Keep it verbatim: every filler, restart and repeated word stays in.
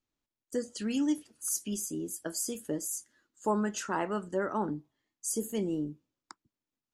The three living species of "Siphus" form a tribe of their own, Siphoinae.